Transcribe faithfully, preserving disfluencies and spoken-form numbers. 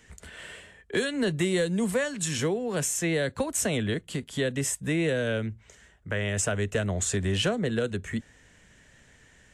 Une des nouvelles du jour, c'est Côte-Saint-Luc qui a décidé, euh, ben ça avait été annoncé déjà, mais là depuis